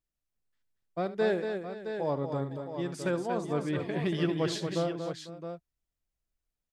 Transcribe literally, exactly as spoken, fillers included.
Ben de, ben de bu arada hani yeni sayılmaz da bir yılbaşında